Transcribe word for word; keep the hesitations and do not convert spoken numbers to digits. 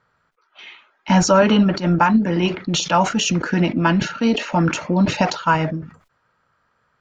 Er soll den mit dem Bann belegten staufischen König Manfred vom Thron vertreiben.